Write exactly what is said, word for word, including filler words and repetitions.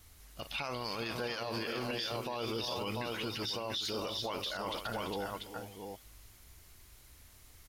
Apparently they are the only survivors of a nuclear disaster that wiped out Angkor.